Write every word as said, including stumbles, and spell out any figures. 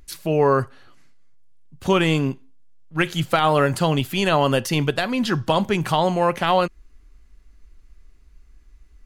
for putting Ricky Fowler and Tony Finau on that team, but that means you're bumping Collin Morikawa